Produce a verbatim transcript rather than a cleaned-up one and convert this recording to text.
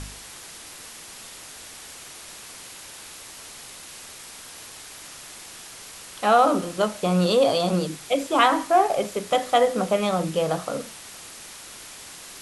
اه بالظبط، يعني ايه، يعني تحسي عارفة الستات خدت مكان الرجالة خلاص.